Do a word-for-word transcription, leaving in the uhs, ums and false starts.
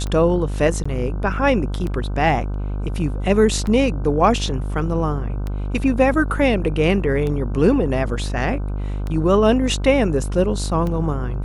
stole a pheasant egg behind the keeper's back, if you've ever snigged the washing from the line, if you've ever crammed a gander in your bloomin' haversack, you will understand this little song o' mine.